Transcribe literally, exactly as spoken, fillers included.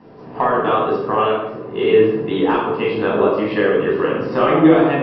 part about this product is the application that lets you share it with your friends. So I can go ahead